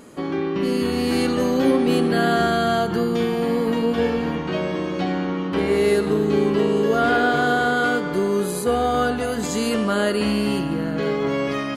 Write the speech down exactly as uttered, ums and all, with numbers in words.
Iluminado pelo luar dos olhos de Maria.